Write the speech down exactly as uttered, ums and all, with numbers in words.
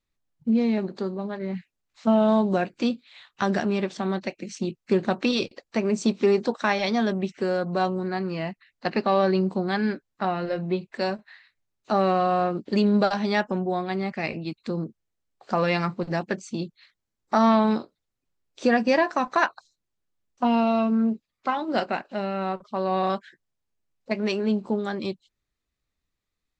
Iya ya, betul banget ya. Oh, berarti agak mirip sama teknik sipil, tapi teknik sipil itu kayaknya lebih ke bangunan ya. Tapi kalau lingkungan eh, lebih ke eh, limbahnya, pembuangannya kayak gitu. Kalau yang aku dapat sih. Em, Kira-kira kakak em, tahu nggak kak eh, kalau teknik lingkungan itu?